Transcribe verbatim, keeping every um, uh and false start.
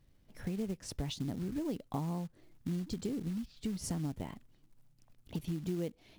creative expression that we really all need to do. We need to do some of that. If you do it